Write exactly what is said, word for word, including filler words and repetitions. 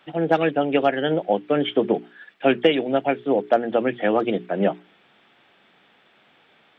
현상을 변경하려는 어떤 시도도 절대 용납할 수 없다는 점을 재확인했다며